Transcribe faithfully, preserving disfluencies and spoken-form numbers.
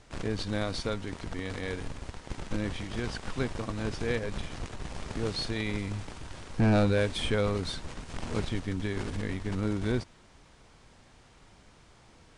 is now subject to being added. And if you just click on this edge, you'll see how that shows what you can do. Here you can move this